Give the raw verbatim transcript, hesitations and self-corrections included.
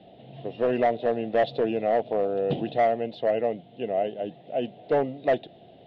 a very long-term investor, you know, for uh, retirement. So I don't, you know, I, I, I don't like to